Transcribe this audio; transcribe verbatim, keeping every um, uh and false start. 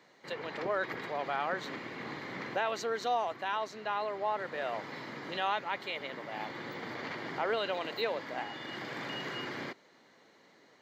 Went to work for twelve hours. That was the result, a one thousand dollar water bill. You know, I, I can't handle that. I really don't want to deal with that.